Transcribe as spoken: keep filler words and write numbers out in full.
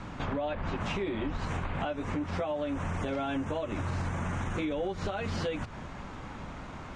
right to choose over controlling their own bodies. He also seeks